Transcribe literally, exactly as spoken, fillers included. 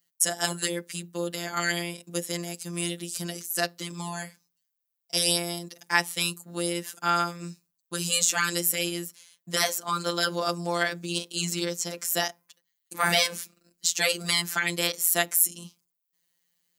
to other people that aren't within that community can accept it more. And I think with um what he's trying to say is that's on the level of more being easier to accept. Right. Men, straight men find that sexy.